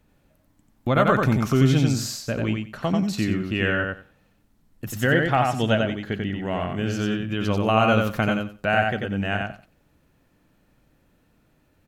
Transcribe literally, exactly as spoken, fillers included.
whatever conclusions that we come to here, it's very possible that we could be wrong. There's a, there's a lot of kind of back of the net